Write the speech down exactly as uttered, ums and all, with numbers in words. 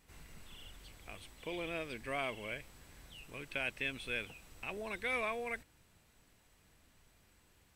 I was pulling out of the driveway. Low Tide Tim said, I want to go, I want to go.